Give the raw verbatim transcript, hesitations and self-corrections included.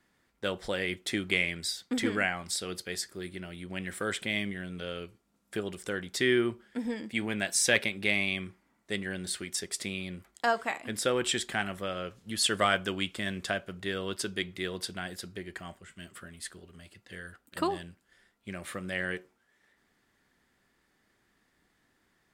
they'll play two games, two mm-hmm. rounds. So it's basically, you know, you win your first game, you're in the field of thirty-two. Mm-hmm. If you win that second game, then you're in the Sweet sixteen. Okay. And so it's just kind of a, you survive the weekend type of deal. It's a big deal. It's a night. It's a big accomplishment for any school to make it there. Cool. And then, you know, from there, it,